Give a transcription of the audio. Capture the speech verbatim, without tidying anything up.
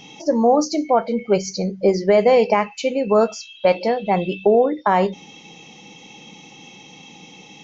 The most important question is whether it actually works better than the old idea.